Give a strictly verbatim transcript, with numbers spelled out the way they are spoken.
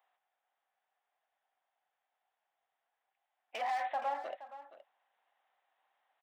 Ya her sabah sabah